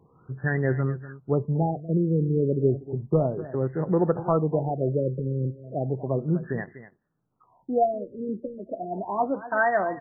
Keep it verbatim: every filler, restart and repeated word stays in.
Sectarianism was not anywhere near what it is today, so it's a little bit harder to have a well-balanced uh, with the right nutrients. Yeah, in fact, um, as a child,